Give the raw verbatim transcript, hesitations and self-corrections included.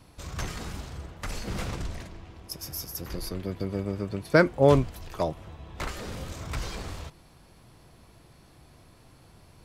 Spam und drauf.